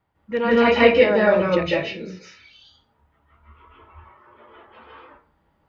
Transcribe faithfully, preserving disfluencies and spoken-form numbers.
Then I, then I take it there are no objections.